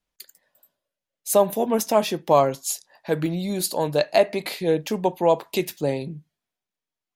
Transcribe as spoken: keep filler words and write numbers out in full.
Some former Starship parts have been used on the Epic Turboprop kitplane.